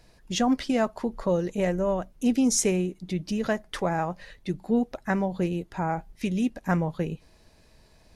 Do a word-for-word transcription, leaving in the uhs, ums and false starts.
Jean-Pierre Courcol est alors évincé du directoire du groupe Amaury par Philippe Amaury.